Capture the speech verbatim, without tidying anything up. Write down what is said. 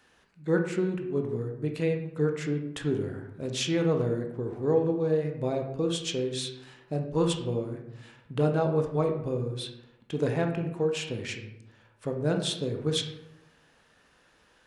Gertrude Woodward became Gertrude Tudor, and she and Alaric were whirled away by a post-chaise and post-boy, done out with white bows, to the Hampton Court station. From thence they whisked